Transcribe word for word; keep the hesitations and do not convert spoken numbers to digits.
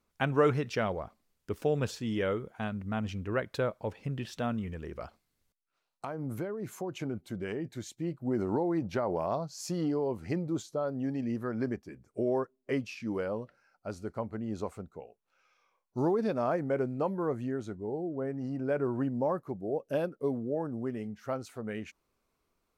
and Rohit Jawa, the former C E O and Managing Director of Hindustan Unilever. I'm very fortunate today to speak with Rohit Jawa, C E O of Hindustan Unilever Limited, or H U L, as the company is often called. Rohit and I met a number of years ago when he led a remarkable and award-winning transformation